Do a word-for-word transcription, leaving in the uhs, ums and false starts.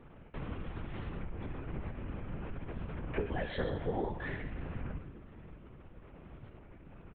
这块生活